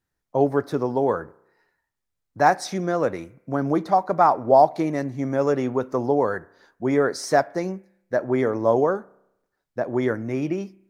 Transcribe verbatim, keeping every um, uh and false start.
over to the Lord. That's humility. When we talk about walking in humility with the Lord, we are accepting that we are lower, that we are needy,